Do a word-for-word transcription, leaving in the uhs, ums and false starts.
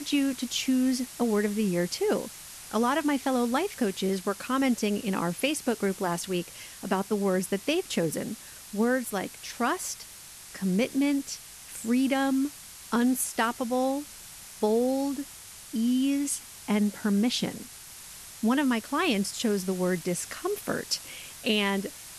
you to choose a word of the year too. A lot of my fellow life coaches were commenting in our Facebook group last week about the words that they've chosen. Words like trust, commitment, freedom, unstoppable, bold, ease, and permission. One of my clients chose the word discomfort, and